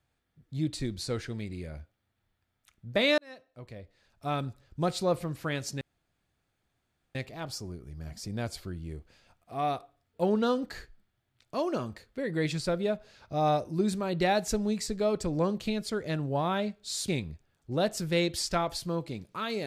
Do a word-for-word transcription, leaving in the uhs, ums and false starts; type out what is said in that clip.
YouTube social media. Ban it. Okay. Um, much love from France, Nick. Nick, absolutely, Maxine. That's for you. Uh, Onunk. Onunk. Very gracious of you. Uh, lose my dad some weeks ago to lung cancer and why? Smoking. Let's vape. Stop smoking. I am.